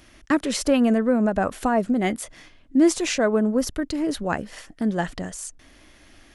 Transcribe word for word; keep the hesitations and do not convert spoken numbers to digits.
After staying in the room about five minutes, Mister Sherwin whispered to his wife and left us.